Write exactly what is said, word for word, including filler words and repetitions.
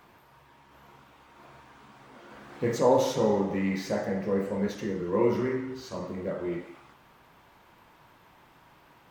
It's also the second joyful mystery of the Rosary, something that we